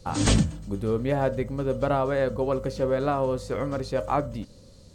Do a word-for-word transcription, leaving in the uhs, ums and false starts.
gudoomiyaha degmada Baraawe ee gobolka Shabeellaha Hoose Cumar Sheekh Cabdi